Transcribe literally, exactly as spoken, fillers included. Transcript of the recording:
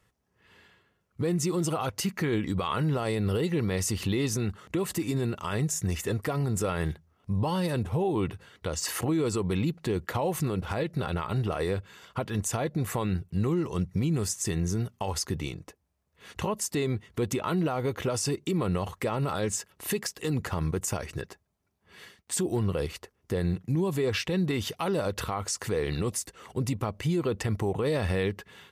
Wenn Sie unsere Artikel über Anleihen regelmäßig lesen, dürfte Ihnen eins nicht entgangen sein. Buy and Hold, das früher so beliebte Kaufen und Halten einer Anleihe, hat in Zeiten von Null- und Minuszinsen ausgedient. Trotzdem wird die Anlageklasse immer noch gerne als Fixed Income bezeichnet. Zu Unrecht, denn nur wer ständig alle Ertragsquellen nutzt und die Papiere temporär hält,